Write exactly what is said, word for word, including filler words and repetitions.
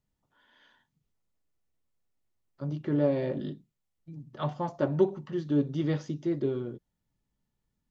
Tandis que la- en France, tu as beaucoup plus de diversité de,